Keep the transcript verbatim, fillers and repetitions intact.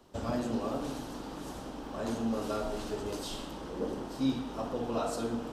Mais um ano, mais um mandato que a gente, que a população